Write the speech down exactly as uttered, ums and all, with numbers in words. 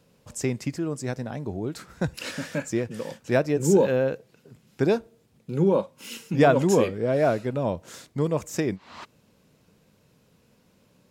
zehn Titel und sie hat ihn eingeholt. sie, sie hat jetzt, äh, bitte? Nur. Ja, nur, nur. ja, ja, genau. Nur noch zehn.